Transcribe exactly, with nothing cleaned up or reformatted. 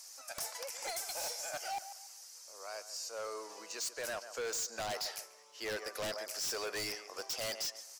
Alright, so we just spent our first night here at the glamping facility, or the tent.